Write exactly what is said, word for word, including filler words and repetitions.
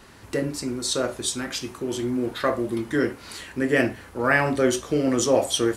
denting the surface and actually causing more trouble than good. And again, round those corners off. So if